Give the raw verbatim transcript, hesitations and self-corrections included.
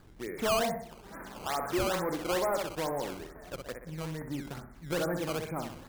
Che? Cioè? Abbiamo ritrovato sua moglie. Non mi dica, veramente una lasciamo.